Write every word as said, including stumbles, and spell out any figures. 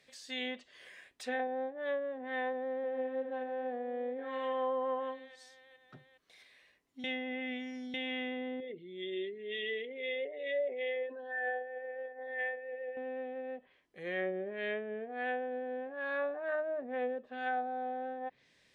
Exit Teos. Yene